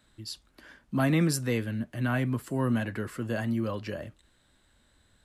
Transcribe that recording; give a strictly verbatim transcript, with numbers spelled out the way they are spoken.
My name is Devan, and I am a forum editor for the N U L J.